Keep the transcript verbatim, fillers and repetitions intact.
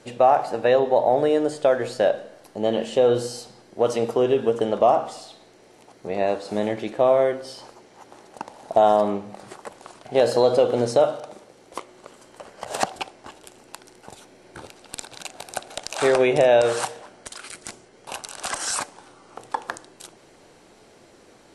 Each box available only in the starter set, and then it shows what's included within the box. We have some energy cards. Um, yeah, so let's open this up. Here we have